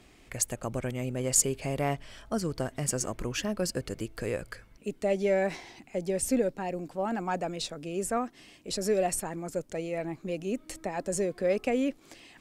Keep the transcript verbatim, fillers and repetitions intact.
Kezdtek a Baranyai megyeszékhelyre, azóta ez az apróság az ötödik kölyök. Itt egy, egy szülőpárunk van, a Madame és a Géza, és az ő leszármazottai élnek még itt, tehát az ő kölykei.